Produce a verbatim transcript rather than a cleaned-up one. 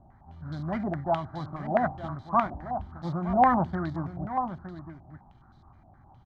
The negative downforce on the left and the front was enormously reduced. Enormously reduced.